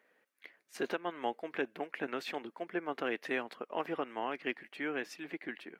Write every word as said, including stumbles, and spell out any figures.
Cet amendement complète donc la notion de complémentarité entre environnement, agriculture et sylviculture.